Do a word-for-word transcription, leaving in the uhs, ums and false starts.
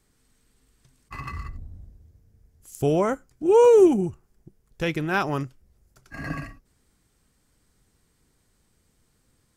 Four? Woo! Taking that one.